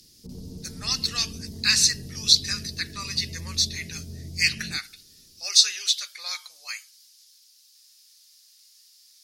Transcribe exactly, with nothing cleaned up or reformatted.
The Northrop Tacit Blue Stealth Technology Demonstrator aircraft also used the Clock Y.